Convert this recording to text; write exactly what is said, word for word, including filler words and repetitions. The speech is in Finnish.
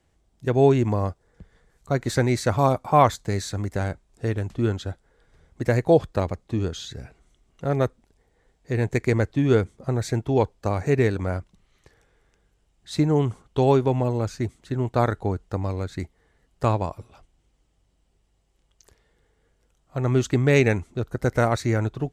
ja voimaa kaikissa niissä haasteissa, mitä heidän työnsä, mitä he kohtaavat työssään. Anna heidän tekemä työ, anna sen tuottaa hedelmää sinun toivomallasi, sinun tarkoittamallasi tavalla. Anna myöskin meidän, jotka tätä asiaa nyt